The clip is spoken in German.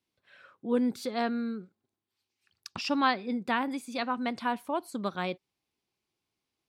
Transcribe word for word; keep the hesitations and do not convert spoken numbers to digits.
Und ähm, schon mal in der Hinsicht sich einfach mental vorzubereiten.